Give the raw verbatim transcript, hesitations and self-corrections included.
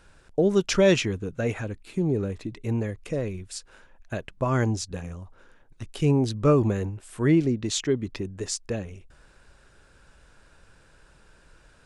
All the treasure that they had accumulated in their caves at Barnesdale, the king's bowmen freely distributed this day.